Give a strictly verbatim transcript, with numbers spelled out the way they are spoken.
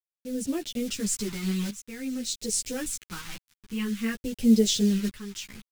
He was much interested in and was very much distressed by the unhappy condition of the country.